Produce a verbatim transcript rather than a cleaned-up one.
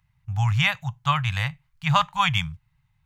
বুঢ়ীয়ে উত্তৰ দিলে, কিহত কৈ দিম?